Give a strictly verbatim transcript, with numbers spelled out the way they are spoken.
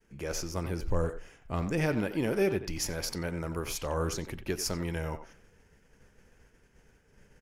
guesses on his part. Um, they had, an, you know, they had a decent estimate in number of stars and could get some, you know,